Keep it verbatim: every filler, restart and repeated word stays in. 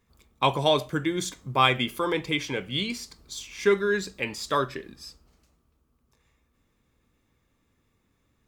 Alcohol is produced by the fermentation of yeast, sugars, and starches.